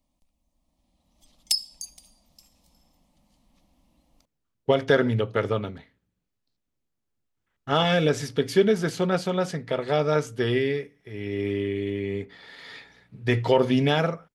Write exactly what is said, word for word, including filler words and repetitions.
¿Cuál término? Perdóname. Ah, las inspecciones de zona son las encargadas de, eh, de coordinar